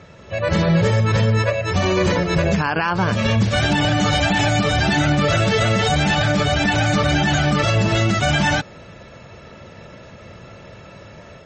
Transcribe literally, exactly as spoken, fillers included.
Karavan.